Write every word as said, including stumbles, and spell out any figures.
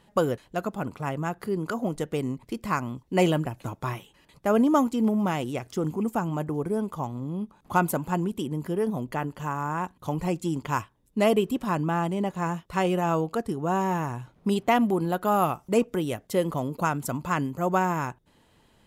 เปิดแล้วก็ผ่อนคลายมากขึ้นก็คงจะเป็นทิศทางในลำดับต่อไปแต่วันนี้มองจีนมุมใหม่อยากชวนคุณผู้ฟังมาดูเรื่องของความสัมพันธ์มิติหนึ่งคือเรื่องของการค้าของไทยจีนค่ะในอดีตที่ผ่านมาเนี่ยนะคะไทยเราก็ถือว่ามีแต้มบุญแล้วก็ได้เปรียบเชิงของความสัมพันธ์เพราะว่า